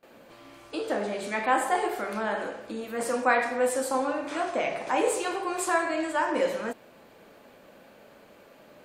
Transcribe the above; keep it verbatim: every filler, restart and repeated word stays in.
Então, gente, minha casa está reformando e vai ser um quarto que vai ser só uma biblioteca. Aí sim eu vou começar a organizar mesmo.